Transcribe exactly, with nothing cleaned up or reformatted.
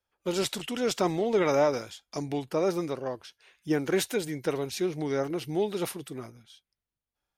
Les estructures estan molt degradades, envoltades d'enderrocs i amb restes d'intervencions modernes molt desafortunades.